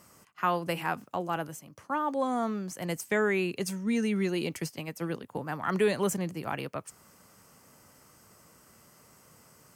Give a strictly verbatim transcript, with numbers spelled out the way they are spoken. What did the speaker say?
how they have a lot of the same problems. And it's very, it's really, really interesting. It's a really cool memoir. I'm doing listening to the audiobook.